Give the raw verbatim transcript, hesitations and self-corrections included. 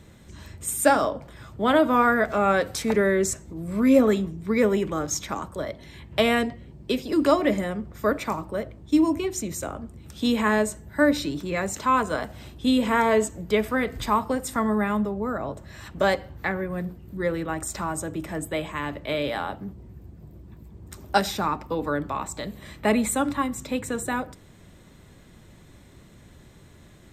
So one of our uh, tutors really, really loves chocolate. And if you go to him for chocolate, he will give you some. He has Hershey, he has Taza, he has different chocolates from around the world. But everyone really likes Taza because they have a, um, a shop over in Boston that he sometimes takes us out